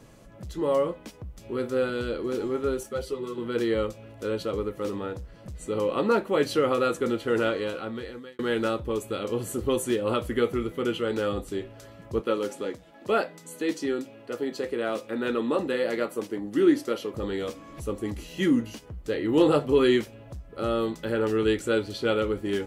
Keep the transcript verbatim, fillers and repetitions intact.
tomorrow with a with, with a special little video that I shot with a friend of mine. So I'm not quite sure how that's going to turn out yet. I may, I may or may not post that. We'll, we'll see. I'll have to go through the footage right now and see what that looks like. But stay tuned, definitely check it out. And then on Monday, I got something really special coming up, something huge that you will not believe, um, and I'm really excited to share that with you.